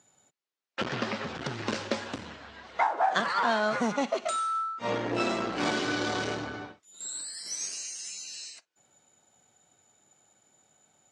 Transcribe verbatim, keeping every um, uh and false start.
Uh-oh.